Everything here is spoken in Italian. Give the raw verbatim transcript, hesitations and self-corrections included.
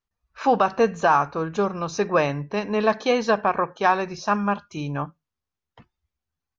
Fu battezzato il giorno seguente nella chiesa parrocchiale di San Martino.